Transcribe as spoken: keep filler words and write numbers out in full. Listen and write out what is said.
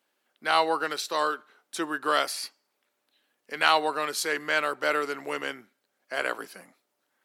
Now we're going to start to regress. And now we're going to say men are better than women at everything.